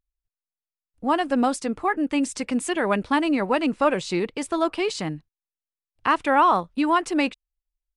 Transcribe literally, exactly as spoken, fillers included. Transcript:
One of the most important things to consider when planning your wedding photo shoot is the location. After all, you want to make